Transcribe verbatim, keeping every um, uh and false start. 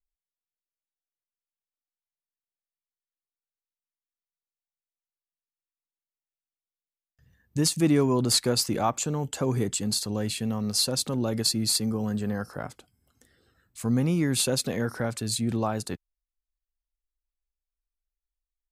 This video will discuss the optional tow hitch installation on the Cessna Legacy single-engine aircraft. For many years, Cessna Aircraft has utilized a